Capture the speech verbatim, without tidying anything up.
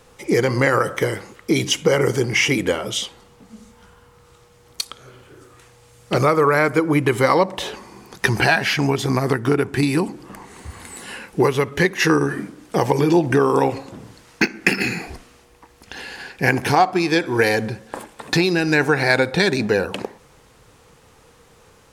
in America eats better than she does. Another ad that we developed, compassion was another good appeal, was a picture of a little girl and copy that read, Tina never had a teddy bear.